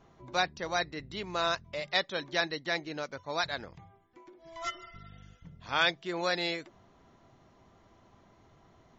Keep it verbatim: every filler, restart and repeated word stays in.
batte wadde dimma e etol jande janginoɓe ko waɗano hanki woni